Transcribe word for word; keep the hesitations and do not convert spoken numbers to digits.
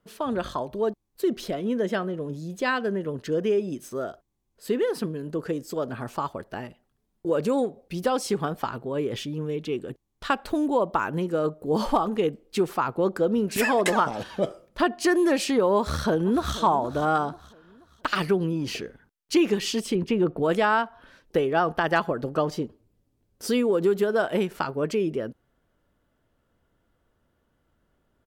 放着好多最便宜的像那种宜家的那种折叠椅子，随便什么人都可以坐那儿发会儿呆。我就比较喜欢法国，也是因为这个，他通过把那个国王给就法国革命之后的话，他真的是有很好的大众意识，这个事情这个国家得让大家伙儿都高兴，所以我就觉得哎，法国这一点